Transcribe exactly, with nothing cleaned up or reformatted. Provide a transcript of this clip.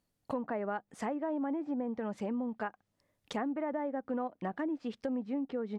今回は災害マネジメントの専門家、キャンベラ大学の中西瞳准教授